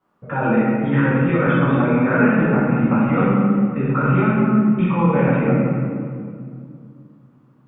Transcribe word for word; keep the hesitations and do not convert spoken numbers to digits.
Alcalde y ejerció responsabilidades de participación, educación y cooperación.